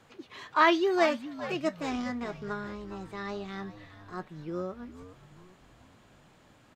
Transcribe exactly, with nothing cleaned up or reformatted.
Are you as big a fan of mine as I am of yours?